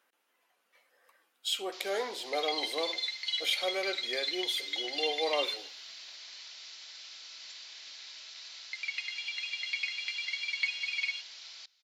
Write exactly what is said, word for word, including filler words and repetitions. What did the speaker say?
S wakka i nezmer ad nẓer acḥal ara d-yalin seg umuɣ uraju.